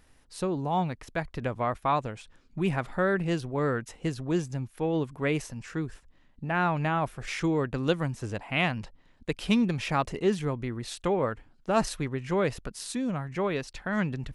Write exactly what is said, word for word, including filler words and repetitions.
so long expected of our fathers. We have heard his words, his wisdom full of grace and truth. Now, now, for sure, deliverance is at hand. The kingdom shall to Israel be restored. Thus we rejoice, but soon our joy is turned into